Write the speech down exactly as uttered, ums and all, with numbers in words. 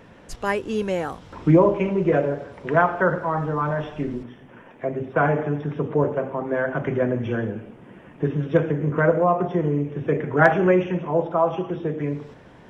by email. We all came together, wrapped our arms around our students, and decided to, to support them on their academic journey. This is just an incredible opportunity to say congratulations, all scholarship recipients.